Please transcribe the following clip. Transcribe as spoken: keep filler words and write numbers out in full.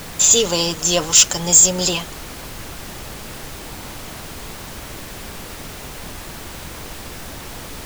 Красивая девушка на земле.